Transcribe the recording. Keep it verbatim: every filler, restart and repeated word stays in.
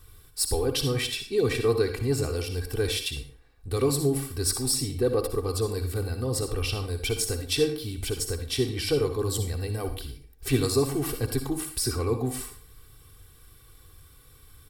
Społeczność i ośrodek niezależnych treści. Do rozmów, dyskusji i debat prowadzonych w N N O zapraszamy przedstawicielki i przedstawicieli szeroko rozumianej nauki, filozofów, etyków, psychologów,